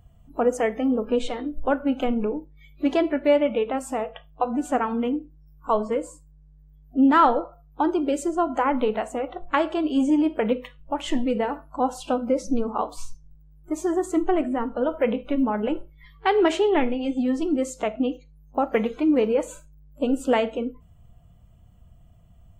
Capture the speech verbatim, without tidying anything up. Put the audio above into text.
for a certain location, what we can do, we can prepare a data set of the surrounding houses. Now, on the basis of that data set, I can easily predict what should be the cost of this new house. This is a simple example of predictive modeling, and machine learning is using this technique for predicting various things like in